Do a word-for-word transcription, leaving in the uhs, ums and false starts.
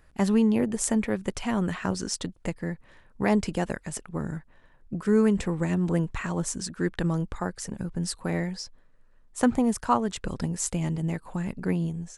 As we neared the center of the town, the houses stood thicker, ran together, as it were, grew into rambling palaces grouped among parks and open squares, something as college buildings stand in their quiet greens.